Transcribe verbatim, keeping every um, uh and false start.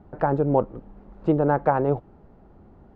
การจนหมดจินตนาการใน